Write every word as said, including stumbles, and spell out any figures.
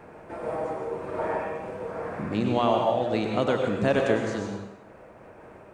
Meanwhile, all the other competitors in